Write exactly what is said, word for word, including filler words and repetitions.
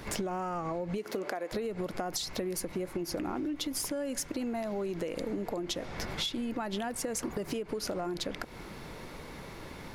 la obiectul care trebuie purtat și trebuie să fie funcționabil, ci să exprime o idee, un concept. Și imaginația să fie pusă la încercare.